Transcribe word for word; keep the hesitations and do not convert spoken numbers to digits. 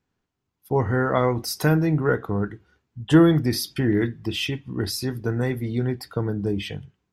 For her outstanding record during this period the ship received the Navy Unit Commendation.